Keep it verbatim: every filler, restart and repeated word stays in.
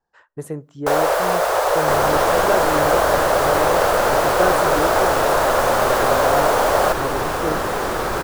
Me sentía como con muchas lagunas, así como así tan seguido como como como religión.